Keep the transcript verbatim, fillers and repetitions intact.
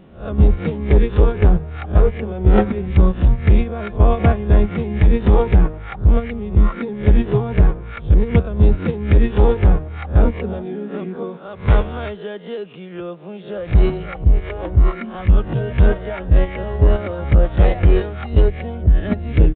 I'm missing you, the soldier. I was in my music box. three by four by nineteen, you the soldier. Come on, give me this thing, you the soldier. Show me what I'm missing, you the soldier. I was in my music box. I'm my judge, kilo fun shade. I'm a good soldier, but no one but I did.